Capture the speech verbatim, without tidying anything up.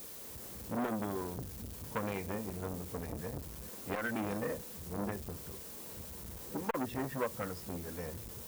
ಇಲ್ಲೊಂದು ಕೊನೆ ಇದೆ, ಇಲ್ಲೊಂದು ಕೊನೆ ಇದೆ, ಎರಡು ಎಲೆ ಒಂದೇ ತೊಟ್ಟು. ತುಂಬಾ ವಿಶೇಷವಾಗಿ ಕಾಣಿಸ್ತು ಈ ಎಲೆ.